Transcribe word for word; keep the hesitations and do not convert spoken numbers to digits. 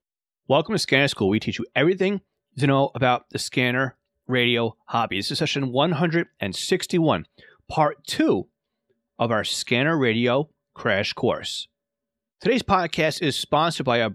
Welcome to Scanner School. We teach you everything to know about the scanner radio hobby. This is session one hundred sixty-one, part two of our scanner radio crash course. Today's podcast is sponsored by a